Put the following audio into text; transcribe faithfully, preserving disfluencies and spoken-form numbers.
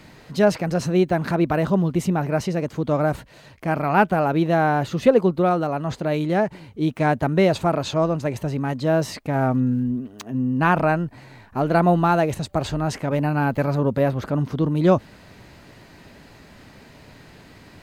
Jazz, que ens ha cedit en Javi Parejo, moltíssimes gràcies a aquest fotògraf que relata la vida social i cultural de la nostra illa i que també es fa ressò doncs, d'aquestes imatges que mm, narren el drama humà d'aquestes persones que venen a terres europees buscant un futur millor.